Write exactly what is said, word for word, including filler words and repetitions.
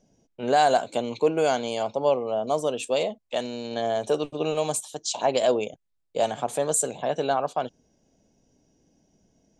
لا لا، كان كله يعني يعتبر نظري شويه. كان آه، تقدر تقول ان هو ما استفدتش حاجه قوي يعني. يعني حرفيا بس الحاجات اللي اعرفها عن